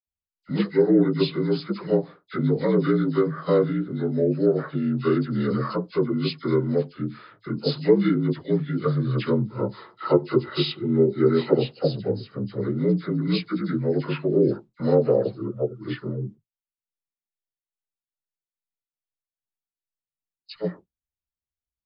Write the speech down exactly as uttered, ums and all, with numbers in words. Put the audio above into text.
نرجع هو بس إنه الفكرة إنه أنا بيني وبين حالي إنه الموضوع رح يبعدني، يعني حتى بالنسبة للمرتي الأفضل لي إنه تكون هي أهلها جنبها حتى تحس إنه يعني خلص أفضل، فهمت علي؟ ممكن بالنسبة لي هذا كشعور ما بعرف إذا هذا الشعور صح.